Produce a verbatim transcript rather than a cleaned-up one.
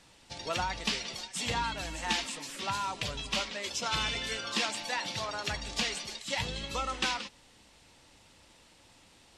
Well, I can dig it. See, I done had some fly ones, but they try to get just that. Thought I'd like to taste the cat, but I'm not